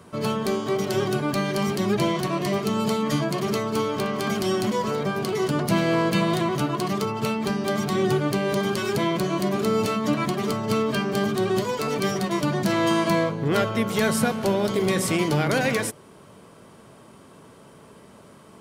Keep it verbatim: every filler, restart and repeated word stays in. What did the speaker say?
Να την πιάσα από τη μέση μαράγια.